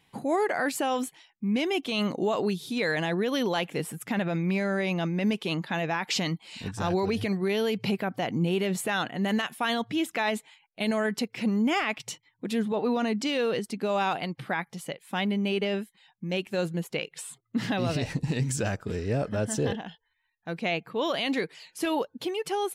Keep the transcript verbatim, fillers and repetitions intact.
record ourselves mimicking what we hear. And I really like this. It's kind of a mirroring, a mimicking kind of action exactly. uh, where we can really pick up that native sound. And then that final piece, guys, in order to connect, which is what we want to do, is to go out and practice it. Find a native, make those mistakes. I love it. Exactly. Yeah, that's it. Okay, cool. Andrew, so can you tell us